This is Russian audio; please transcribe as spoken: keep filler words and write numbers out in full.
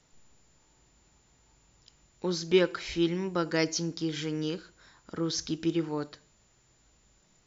узбек фильм богатенький жених русский перевод